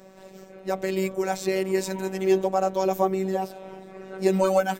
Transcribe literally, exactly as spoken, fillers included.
Ya películas, series, entretenimiento para todas las familias. Y en muy buenas